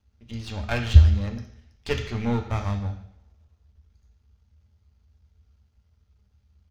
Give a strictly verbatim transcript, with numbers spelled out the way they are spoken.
télévision algérienne quelques mois auparavant.